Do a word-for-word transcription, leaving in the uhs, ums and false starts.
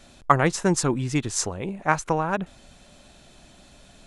"Are knights then so easy to slay?" asked the lad.